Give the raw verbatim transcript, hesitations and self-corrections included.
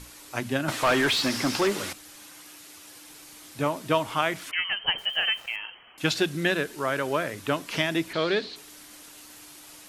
Identify your sin completely. Don't, don't hide. Just admit it right away. Don't candy coat it.